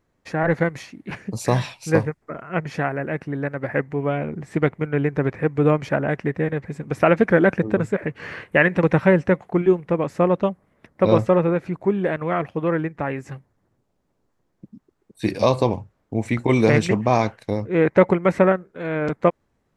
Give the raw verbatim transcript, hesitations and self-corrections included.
مش عارف امشي. صح صح. لازم امشي على الاكل اللي انا بحبه بقى، سيبك منه اللي انت بتحبه ده، وامشي على اكل تاني بحيث. بس على فكره الاكل التاني بالظبط. صحي. يعني انت متخيل تاكل كل يوم طبق سلطه؟ طبق اه السلطه ده فيه كل انواع الخضار اللي انت عايزها. في اه طبعا، وفي كل فاهمني؟ هيشبعك آه. إيه، تاكل مثلا آه،